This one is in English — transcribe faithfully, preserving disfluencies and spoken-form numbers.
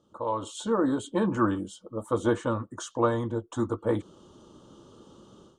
caused serious injuries, the physician explained to the patient.